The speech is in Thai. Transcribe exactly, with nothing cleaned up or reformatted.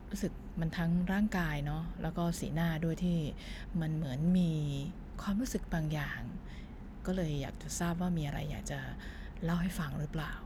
รู้สึกมันทั้งร่างกายเนาะแล้วก็สีหน้าด้วยที่มันเหมือนมีความรู้สึกบางอย่างก็เลยอยากจะทราบว่ามีอะไรอยากจะเล่าให้ฟังหรือเปล่า